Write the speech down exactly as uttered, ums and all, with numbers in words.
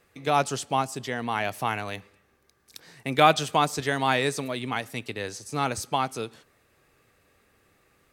God's response to Jeremiah, finally. And God's response to Jeremiah isn't what you might think it is. It's not a response of